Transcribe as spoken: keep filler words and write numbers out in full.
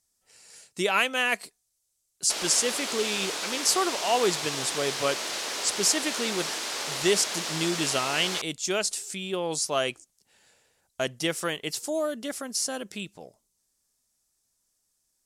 The iMac specifically, I mean, it's sort of always been this way, but specifically with this d- new design, it just feels like a different, it's for a different set of people.